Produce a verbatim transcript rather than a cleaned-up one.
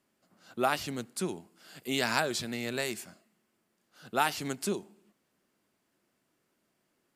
Laat je me toe in je huis en in je leven. Laat je me toe.